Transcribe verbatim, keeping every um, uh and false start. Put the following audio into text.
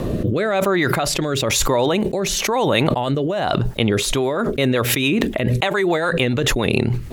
wherever your customers are scrolling or strolling on the web, in your store, in their feed, and everywhere in between.